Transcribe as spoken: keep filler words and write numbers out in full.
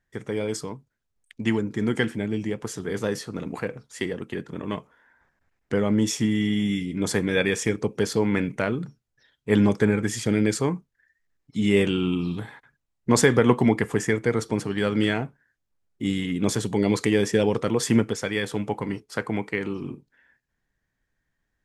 cierta idea de eso. Digo, entiendo que al final del día, pues es la decisión de la mujer, si ella lo quiere tener o no. Pero a mí sí, no sé, me daría cierto peso mental el no tener decisión en eso y el, no sé, verlo como que fue cierta responsabilidad mía y, no sé, supongamos que ella decide abortarlo, sí me pesaría eso un poco a mí. O sea, como que el,